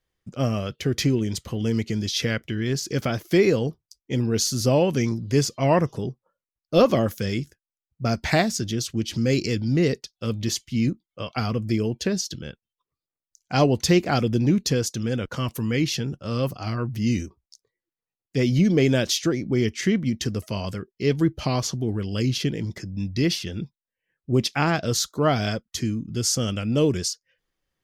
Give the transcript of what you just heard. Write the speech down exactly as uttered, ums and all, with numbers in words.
uh, Tertullian's polemic in this chapter is, if I fail in resolving this article of our faith by passages which may admit of dispute uh, out of the Old Testament, I will take out of the New Testament a confirmation of our view, that you may not straightway attribute to the Father every possible relation and condition which I ascribe to the Son. Now notice,